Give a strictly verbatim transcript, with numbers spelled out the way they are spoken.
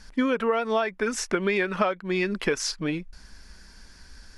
You would run like this to me and hug me and kiss me.